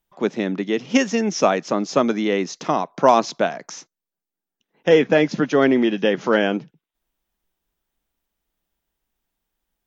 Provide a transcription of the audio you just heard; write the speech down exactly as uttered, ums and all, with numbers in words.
with him to get his insights on some of the A's top prospects. Hey, thanks for joining me today, friend.